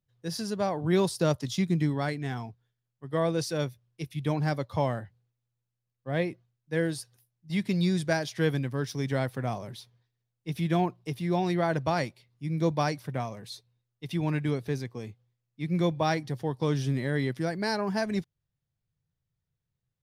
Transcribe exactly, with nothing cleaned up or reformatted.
This is about real stuff that you can do right now, regardless of if you don't have a car, right? There's, you can use Batch Driven to virtually drive for dollars. If you don't, if you only ride a bike, you can go bike for dollars. If you want to do it physically, you can go bike to foreclosures in the area. If you're like, man, I don't have any